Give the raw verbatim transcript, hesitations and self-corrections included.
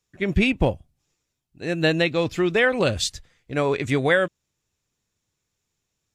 people. And then they go through their list. You know, if you wear